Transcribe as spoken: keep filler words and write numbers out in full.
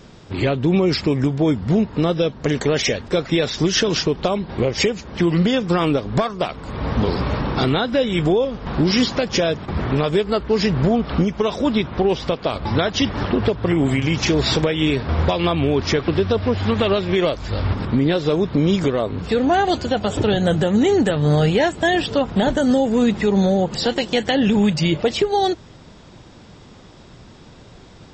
Я думаю, что любой бунт надо прекращать. Как я слышал, что там вообще в тюрьме в Грандах бардак был. А надо его ужесточать. Наверное, тоже бунт не проходит просто так. Значит, кто-то преувеличил свои полномочия. Вот это просто надо разбираться. Меня зовут Мигрант. Тюрьма вот эта построена давным-давно. Я знаю, что надо новую тюрьму. Все-таки это люди. Почему он...